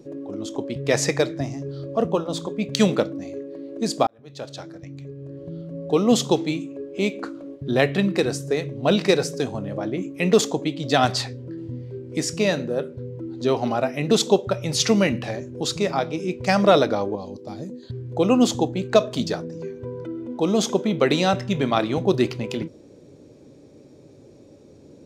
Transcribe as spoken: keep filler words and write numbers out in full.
Colonoscopy कैसे करते हैं और कोलोनोस्कोपी क्यों करते हैं, इस बारे में चर्चा करेंगे। कोलोनोस्कोपी एक लैट्रिन के रास्ते, मल के रास्ते होने वाली एंडोस्कोपी की जांच है। इसके अंदर जो हमारा एंडोस्कोप का इंस्ट्रूमेंट है उसके आगे एक कैमरा लगा हुआ होता है। कोलोनोस्कोपी कब की जाती है? कोलोनोस्कोपी बड़ी आंत की बीमारियों को देखने के लिए